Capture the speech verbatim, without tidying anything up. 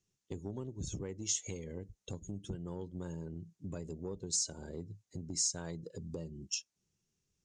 A woman with reddish hair talking to an old man by the waterside and beside a bench.